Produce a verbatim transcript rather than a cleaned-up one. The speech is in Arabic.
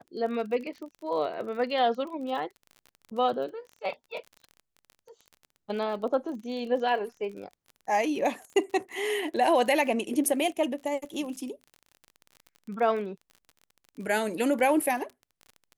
لما باجي اشوفه لما باجي ازورهم يعني بقعد اقول له ازيك. انا بطاطس دي لازقه على لساني يعني. ايوه. لا هو دلع جميل. انت مسميه الكلب بتاعك ايه قلتي لي؟ براوني. براون، لونه براون فعلا.